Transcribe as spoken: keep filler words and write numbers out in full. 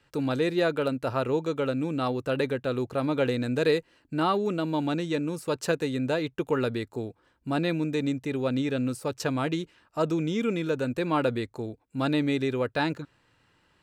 ಮತ್ತು ಮಲೇರಿಯಾಗಳಂತಹ ರೋಗಗಳನ್ನು ನಾವು ತಡೆಗಟ್ಟಲು ಕ್ರಮಗಳೇನೆಂದರೆ, ನಾವು ನಮ್ಮ ಮನೆಯನ್ನು ಸ್ವಚ್ಛತೆಯಿಂದ ಇಟ್ಟುಕೊಳ್ಳಬೇಕು, ಮನೆ ಮುಂದೆ ನಿಂತಿರುವ ನೀರನ್ನು ಸ್ವಚ್ಛ ಮಾಡಿ ಅದು ನೀರು ನಿಲ್ಲದಂತೆ ಮಾಡಬೇಕು, ಮನೆ ಮೇಲಿರುವ ಟ್ಯಾಂಕ್